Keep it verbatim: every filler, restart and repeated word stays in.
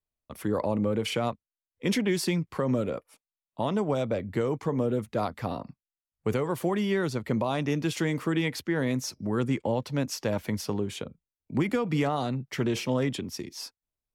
for your automotive shop. Introducing Promotive, on the web at go promotive dot com. With over forty years of combined industry and recruiting experience, we're the ultimate staffing solution. We go beyond traditional agencies.